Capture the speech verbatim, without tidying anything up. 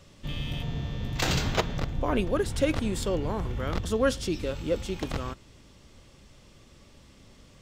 Bonnie, what is taking you so long, bro? So where's Chica? Yep, Chica's gone.